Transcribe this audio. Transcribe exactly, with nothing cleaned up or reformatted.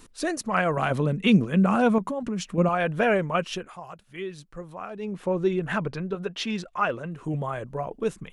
Since my arrival in England, I have accomplished what I had very much at heart, viz. Providing for the inhabitant of the Cheese Island whom I had brought with me.